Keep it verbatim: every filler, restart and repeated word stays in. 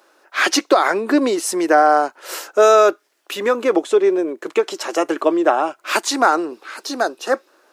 아직도 앙금이 있습니다. 어, 비명계 목소리는 급격히 잦아들 겁니다. 하지만 하지만 제